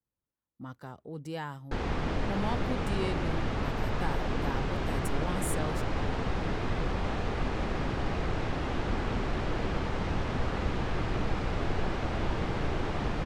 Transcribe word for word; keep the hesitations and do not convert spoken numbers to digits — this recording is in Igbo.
maka ụdị ahụ. Okpomọkụ dị elu maka taa ga-abụ thirty-one Celsius.